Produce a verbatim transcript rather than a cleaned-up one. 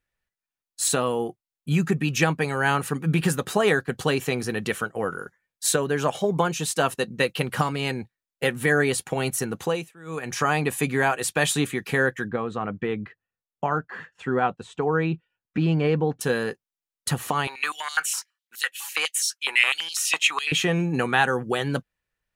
So you could be jumping around from, because the player could play things in a different order. So there's a whole bunch of stuff that, that can come in at various points in the playthrough, and trying to figure out, especially if your character goes on a big arc throughout the story, being able to to find nuance that fits in any situation, no matter when the